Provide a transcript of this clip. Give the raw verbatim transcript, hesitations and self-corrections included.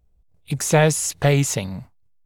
excess spacing